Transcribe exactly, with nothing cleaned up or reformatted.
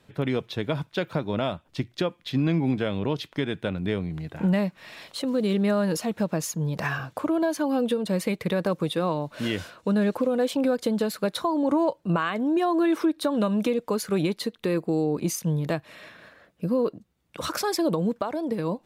배터리 업체가 합작하거나 직접 짓는 공장으로 집계됐다는 내용입니다. 네, 신문 일면 살펴봤습니다. 코로나 상황 좀 자세히 들여다보죠. 예. 오늘 코로나 신규 확진자 수가 처음으로 만 명을 훌쩍 넘길 것으로 예측되고 있습니다. 이거 확산세가 너무 빠른데요?